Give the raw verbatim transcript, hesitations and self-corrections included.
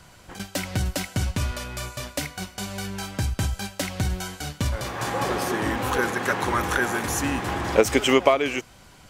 C'est une fraise de quatre-vingt-treize M C. Est-ce que tu veux parler juste